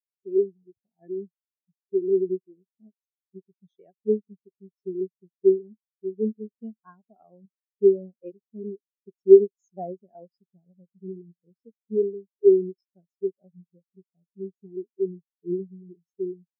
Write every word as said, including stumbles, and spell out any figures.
vielen Dank vor allem für die Großstadt und die Verschärfung der Situation für Kinder, Jugendliche, aber auch für Eltern beziehungsweise auch Sozialarbeiterinnen ein großes Ziel ist, und das wird auch ein großes Zeichen sein, um Änderungen im Sinne